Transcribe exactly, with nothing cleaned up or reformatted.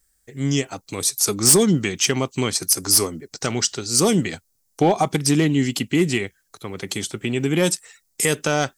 не относится к зомби, чем относится к зомби. Потому что зомби, по определению Википедии, кто мы такие, чтобы ей не доверять, это